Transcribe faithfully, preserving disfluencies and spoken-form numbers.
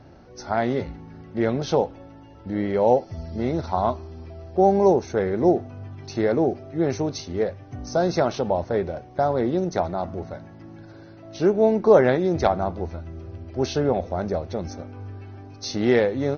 餐饮、零售、旅游、民航、公路、水路、铁路运输企业三项社保费的单位应缴纳部分，职工个人应缴纳部分不适用缓缴政策，企业应